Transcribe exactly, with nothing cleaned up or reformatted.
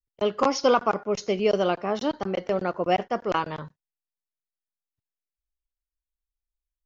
El cos de la part posterior de la casa també té una coberta plana.